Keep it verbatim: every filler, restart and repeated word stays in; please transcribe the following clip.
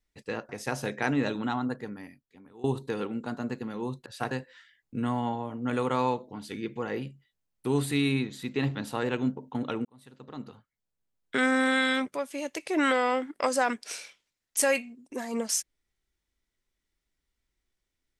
este, que sea cercano y de alguna banda que me, que me guste o de algún cantante que me guste, ¿sabes? No, no he logrado conseguir por ahí. ¿Tú sí, sí tienes pensado ir a algún, con- algún concierto pronto? Mm, pues fíjate que no, o sea, soy, ay, no sé.